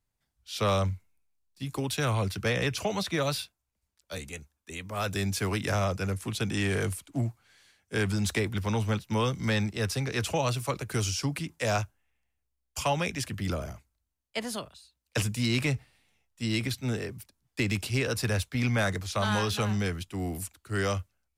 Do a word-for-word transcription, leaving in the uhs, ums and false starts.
Så de er gode til at holde tilbage. Jeg tror måske også, og igen, det er bare det er en teori, jeg har, den er fuldstændig uh, uvidenskabelig på nogen som helst måde, men jeg tænker, jeg tror også, at folk, der kører Suzuki, er pragmatiske bilejere. Ja, det tror jeg også. Altså, de er ikke, de er ikke sådan uh, dedikeret til deres bilmærke på samme nej, måde, som uh, hvis du kører